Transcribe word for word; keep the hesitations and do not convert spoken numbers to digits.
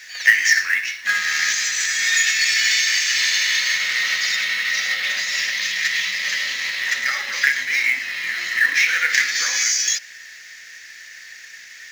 Thanks, Mike. Now look at me. You said it was broken.